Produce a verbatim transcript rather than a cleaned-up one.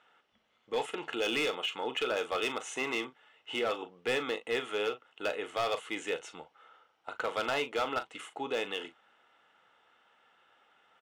באופן כללי המשמעות של האיברים הסיניים היא הרבה מעבר לאיבר הפיזי עצמו. הכוונה היא גם לתפקוד האנרגטי.